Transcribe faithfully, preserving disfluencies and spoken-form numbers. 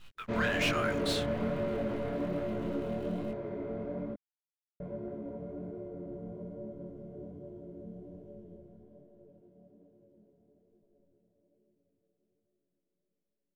The British Isles.